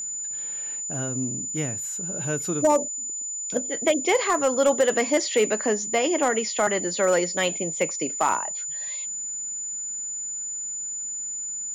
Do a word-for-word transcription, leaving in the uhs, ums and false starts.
Um, yes, her sort of... Well, they did have a little bit of a history because they had already started as early as nineteen sixty-five.